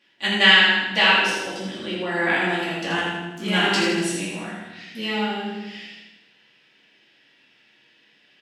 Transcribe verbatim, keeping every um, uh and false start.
And that that was ultimately where I'm like, I'm done. I'm yeah. not doing this anymore. Yeah.